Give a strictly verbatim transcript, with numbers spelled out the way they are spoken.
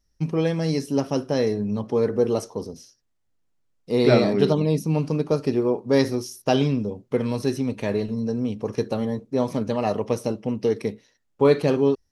un problema y es la falta de no poder ver las cosas. Claro, Eh, yo también obvio. he visto un montón de cosas que yo digo, ve, eso está lindo, pero no sé si me quedaría lindo en mí, porque también, digamos, con el tema de la ropa está el punto de que puede que algo